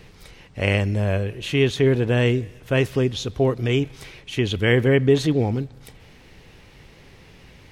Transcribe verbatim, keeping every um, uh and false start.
And uh, she is here today faithfully to support me. She is a very, very busy woman.